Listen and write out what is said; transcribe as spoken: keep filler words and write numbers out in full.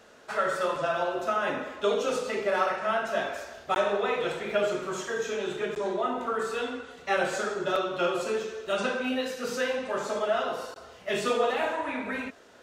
ourselves that all the time. Don't just take it out of context. By the way, just because a prescription is good for one person at a certain do dosage doesn't mean it's the same for someone else. And so whenever we read